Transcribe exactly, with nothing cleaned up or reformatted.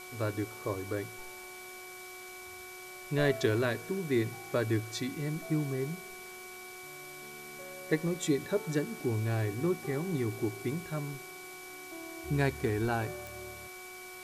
và được khỏi bệnh. Ngài trở lại tu viện và được chị em yêu mến. Cách nói chuyện hấp dẫn của Ngài lôi kéo nhiều cuộc viếng thăm. Ngài kể lại,